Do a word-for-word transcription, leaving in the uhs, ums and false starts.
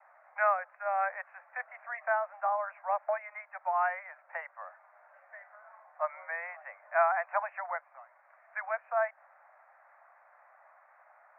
No, it's uh, it's fifty-three thousand dollars rough. All you need to buy is paper. Paper. Amazing. Uh, and tell us your website. The website